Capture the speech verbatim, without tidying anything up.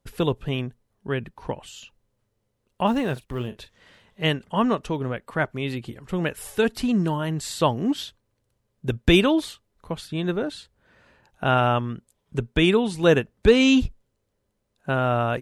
Philippine Red Cross. I think that's brilliant. And I'm not talking about crap music here. I'm talking about thirty-nine songs. The Beatles, Across the Universe. Um, the Beatles, Let It Be. Uh,